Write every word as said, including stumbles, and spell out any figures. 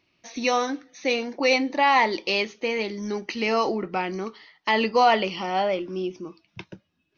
La estación se encuentra al este del núcleo urbano, algo alejada del mismo.